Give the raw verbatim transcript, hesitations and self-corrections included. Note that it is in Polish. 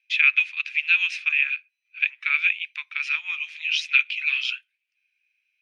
Siadów odwinęło swoje rękawy i pokazało również znaki loży.